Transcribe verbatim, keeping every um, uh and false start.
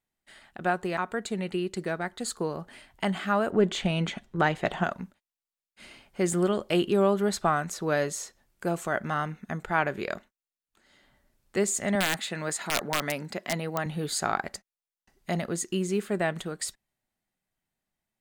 about the opportunity to go back to school and how it would change life at home. His little eight-year-old response was, "Go for it, Mom. I'm proud of you." This interaction was heartwarming to anyone who saw it, and it was easy for them to expect.